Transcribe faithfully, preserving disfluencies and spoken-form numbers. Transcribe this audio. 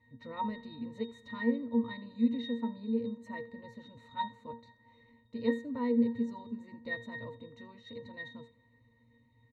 Dramedy in sechs Teilen um eine jüdische Familie im zeitgenössischen Frankfurt. Die ersten beiden Episoden sind derzeit auf dem Jewish International